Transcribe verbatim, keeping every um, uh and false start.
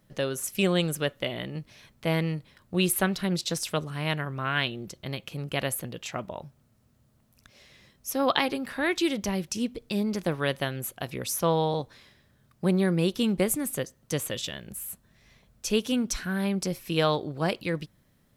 those feelings within, then we sometimes just rely on our mind and it can get us into trouble. So I'd encourage you to dive deep into the rhythms of your soul when you're making business decisions, taking time to feel what you're